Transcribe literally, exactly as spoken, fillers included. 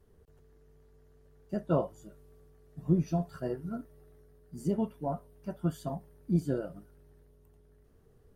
quatorze rue Jean Trève, zéro trois, quatre cents Yzeure